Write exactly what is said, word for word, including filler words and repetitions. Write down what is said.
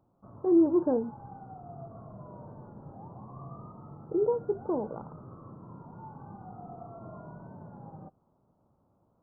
那你也不可能，应该是够了。